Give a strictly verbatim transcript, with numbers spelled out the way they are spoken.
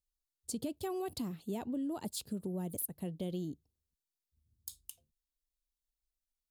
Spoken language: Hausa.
Cikakken wata ya ɓullo a cikin ruwa da tsakar dare.